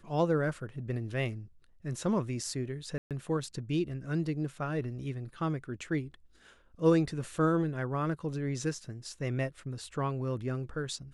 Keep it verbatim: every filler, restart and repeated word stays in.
All their effort had been in vain, and some of these suitors had been forced to beat an undignified and even comic retreat, owing to the firm and ironical resistance they met from the strong-willed young person.